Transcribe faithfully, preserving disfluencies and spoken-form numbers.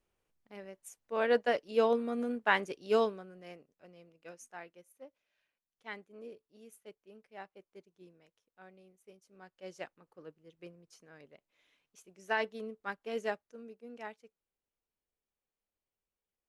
Evet. Bu arada iyi olmanın bence iyi olmanın en önemli göstergesi kendini iyi hissettiğin kıyafetleri giymek. Örneğin senin için makyaj yapmak olabilir. Benim için öyle. İşte güzel giyinip makyaj yaptığım bir gün gerçekten